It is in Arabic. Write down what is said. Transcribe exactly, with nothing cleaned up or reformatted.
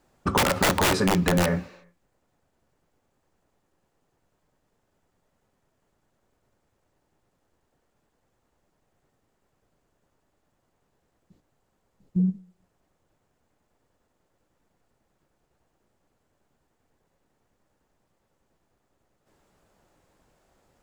بتكون افلام كويسه جدا يعني.